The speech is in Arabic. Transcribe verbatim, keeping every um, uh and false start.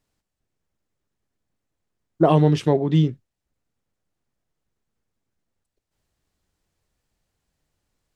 لا هما مش موجودين.